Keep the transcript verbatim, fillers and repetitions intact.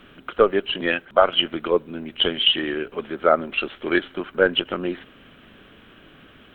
kto wie, czy nie bardziej wygodnym i częściej odwiedzanym przez turystów będzie to miejsce.